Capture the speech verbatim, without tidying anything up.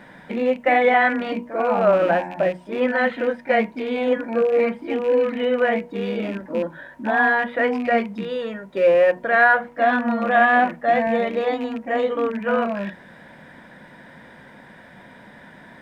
Дикая Микола, спаси нашу скотинку, всю животинку. Нашей скотинке травка, муравка, зелененькой лужок.